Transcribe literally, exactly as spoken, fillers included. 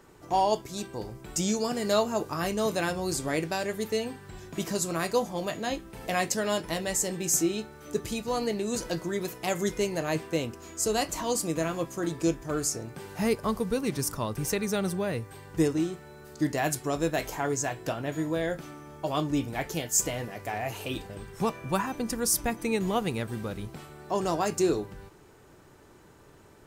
all people. Do you want to know how I know that I'm always right about everything? Because when I go home at night and I turn on M S N B C, the people on the news agree with everything that I think, so that tells me that I'm a pretty good person. Hey, Uncle Billy just called. He said he's on his way. Billy? Your dad's brother that carries that gun everywhere? Oh, I'm leaving. I can't stand that guy. I hate him. What, what happened to respecting and loving everybody? Oh no, I do.